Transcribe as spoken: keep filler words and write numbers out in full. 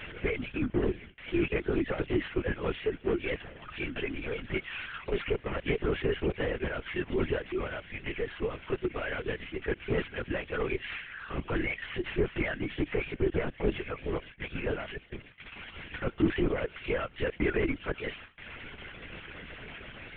ठीक है, कोई साथ स्टूडेंट और सिर्फ बोल गया केंद्र नहीं हुई थी, उसके बाद ये प्रोसेस होता है। अगर आप सिर्फ भूल जाती हो और आपकी टिकट तो आपको दोबारा अगर टिकट फेस में अप्लाई करोगे आपको नेक्स्ट शिफ्ट यानी कि कहीं पर भी आपको जगह को नहीं लगा सकते। अब दूसरी बात कि आप जब भी वेरीफाई